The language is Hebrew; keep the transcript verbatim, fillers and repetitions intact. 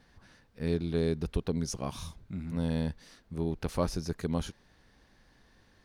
אל דתות המזרח. Mm-hmm. והוא תפס את זה כמשהו